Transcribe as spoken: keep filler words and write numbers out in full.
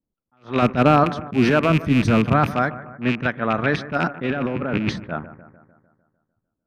Els laterals pujaven fins al ràfec mentre que la resta era d'obra vista.